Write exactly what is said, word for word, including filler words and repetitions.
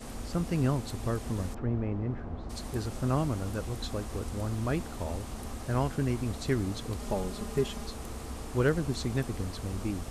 Something else apart from our three main entrances is a phenomenon that looks like what one might call an alternating series of falls of fishes, whatever the significance may be.